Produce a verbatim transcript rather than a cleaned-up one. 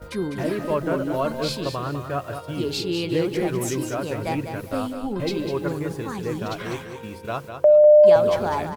Harry Potter और Azkaban का Asir जे के रोलिंग का तहरीर करता हैरी पॉटर के सिलसिले का एक तीसरा